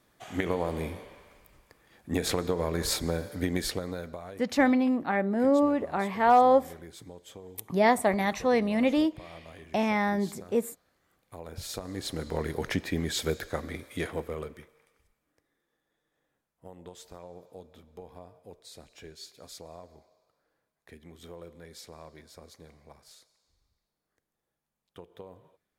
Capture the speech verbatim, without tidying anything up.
Milovaní, nesledovali sme vymyslené bájky. Determining our mood, our health, yes, our natural immunity, and it's... Ale sami sme boli očitými svedkami jeho veleby. On dostal od Boha Otca česť a slávu, keď mu z velebnej slávy zaznel hlas. Toto